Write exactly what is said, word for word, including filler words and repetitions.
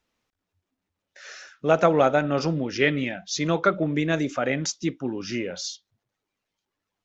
La teulada no és homogènia, sinó que combina diferents tipologies.